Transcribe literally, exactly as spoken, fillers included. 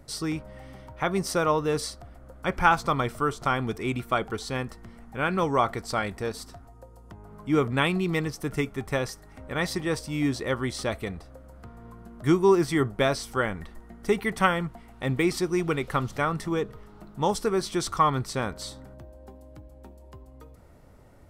Honestly, having said all this, I passed on my first time with eighty-five percent, and I'm no rocket scientist. You have ninety minutes to take the test, and I suggest you use every second. Google is your best friend. Take your time, and basically when it comes down to it, most of it's just common sense.